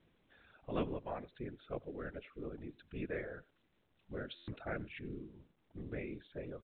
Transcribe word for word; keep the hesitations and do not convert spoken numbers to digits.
a level of honesty and self-awareness really needs to be there, where sometimes you may say,